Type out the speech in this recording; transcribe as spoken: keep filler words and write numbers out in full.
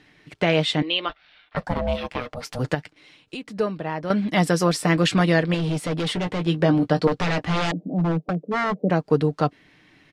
teljesen néma, akkor a méhek elpusztultak. Itt Dombrádon, ez az Országos Magyar Méhész Egyesület egyik bemutató telephelye, rakodókap.